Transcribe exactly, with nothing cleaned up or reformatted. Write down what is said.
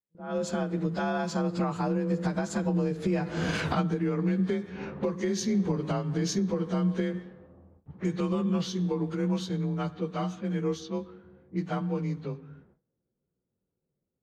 A las diputadas, a los trabajadores de esta casa, como decía anteriormente, porque es importante, es importante que todos nos involucremos en un acto tan generoso y tan bonito.